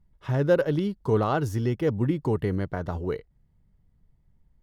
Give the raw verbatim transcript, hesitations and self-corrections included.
حیدر علی کولار ضلع کے بُڈی کوٹے میں پیدا ہوئے۔